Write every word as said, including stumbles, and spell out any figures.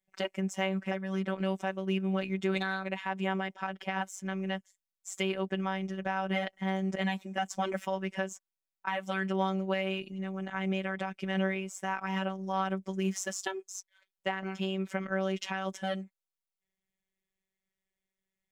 dick and say, okay, I really don't know if I believe in what you're doing. I'm going to have you on my podcast and I'm going to stay open-minded about it. And, and I think that's wonderful because I've learned along the way, you know, when I made our documentaries that I had a lot of belief systems that came from early childhood